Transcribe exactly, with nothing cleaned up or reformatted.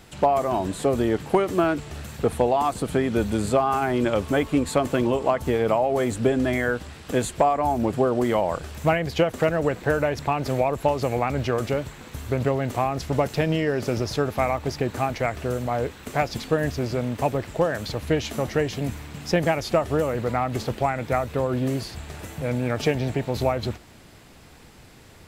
spot on. So the equipment, the philosophy, the design of making something look like it had always been there is spot on with where we are. My name is Jeff Krenner with Paradise Ponds and Waterfalls of Atlanta, Georgia. I've been building ponds for about ten years as a certified aquascape contractor. My past experiences in public aquariums, so fish, filtration, same kind of stuff really, but now I'm just applying it to outdoor use and, you know, changing people's lives with